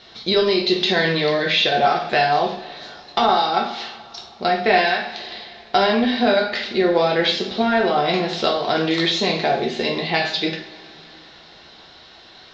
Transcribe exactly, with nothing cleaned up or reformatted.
you'll need to turn your shut-off valve off, like that. Unhook your water supply line. This is all under your sink, obviously, and it has to be